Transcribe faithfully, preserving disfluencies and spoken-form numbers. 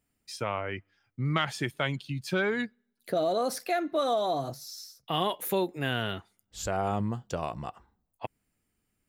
So, massive thank you to Carlos Campos, Art Faulkner, Sam Dharma,